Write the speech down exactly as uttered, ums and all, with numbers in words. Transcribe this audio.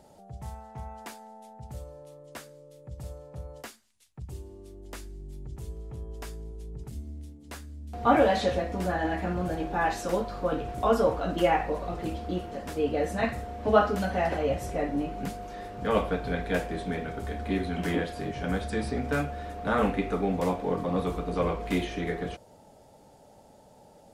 Arról esetleg tudnál nekem mondani pár szót, hogy azok a diákok, akik itt végeznek, hova tudnak elhelyezkedni? Mi alapvetően kertészmérnököket képzünk bé es cé és em es cé szinten. Nálunk itt a Gomba Laborban azokat az alapkészségeket